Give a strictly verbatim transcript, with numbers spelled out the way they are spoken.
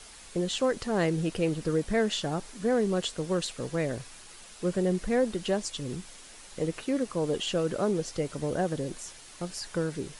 In a short time he came to the repair shop, very much the worse for wear, with an impaired digestion and a cuticle that showed unmistakable evidence of scurvy.